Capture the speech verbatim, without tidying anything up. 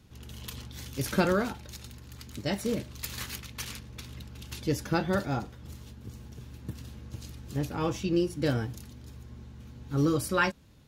is cut her up. That's it. Just cut her up. That's all she needs done. A little slice.